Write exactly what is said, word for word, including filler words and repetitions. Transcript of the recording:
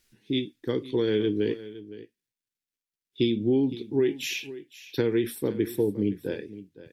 he calculated it, he would reach Tarifa before midday.